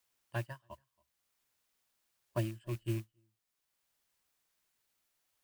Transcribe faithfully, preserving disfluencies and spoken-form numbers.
大家好，欢迎收听